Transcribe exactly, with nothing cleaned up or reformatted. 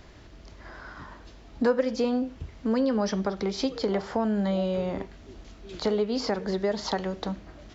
Добрый день, мы не можем подключить телефонный телевизор к Сбер салюту.